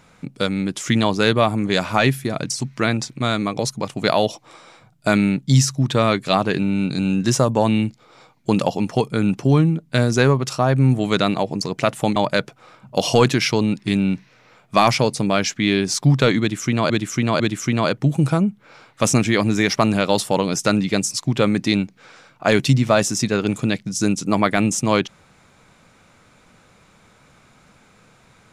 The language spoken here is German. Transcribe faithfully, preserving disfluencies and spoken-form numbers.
Ähm, mit FreeNow selber haben wir Hive ja als Subbrand mal, mal rausgebracht, wo wir auch ähm, E-Scooter gerade in, in Lissabon und auch in, po- in Polen äh, selber betreiben, wo wir dann auch unsere Plattform-App auch heute schon in Warschau zum Beispiel Scooter über die FreeNow, über die FreeNow, über die FreeNow-App buchen kann, was natürlich auch eine sehr spannende Herausforderung ist, dann die ganzen Scooter mit den IoT-Devices, die da drin connected sind, nochmal ganz neu